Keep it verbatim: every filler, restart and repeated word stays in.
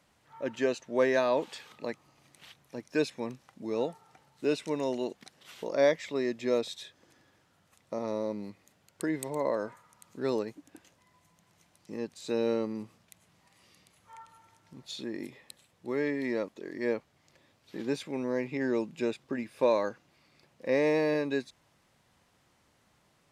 adjust way out, like like this one will. This one will, will actually adjust um, pretty far, really. It's, um, let's see, way out there, yeah. See, this one right here will adjust pretty far. And it's